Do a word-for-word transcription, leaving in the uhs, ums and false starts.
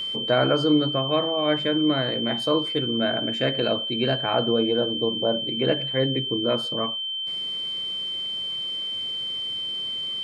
وبتاع لازم نطهرها عشان ما, ما يحصلش الم- مشاكل، أو تجيلك عدوى، يجيلك دور برد، يجيلك الحاجات دي كلها الصراحة.